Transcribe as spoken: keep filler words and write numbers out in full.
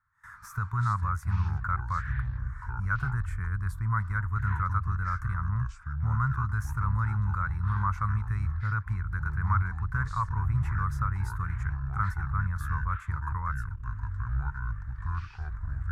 stăpâna bazinului carpatic. Iată de ce destui maghiari văd în tratatul de la Trianon momentul destrămării Ungariei, în urma așa numitei răpiri de către marile puteri a provinciilor sale istorice, Transilvania, Slovacia, Croația.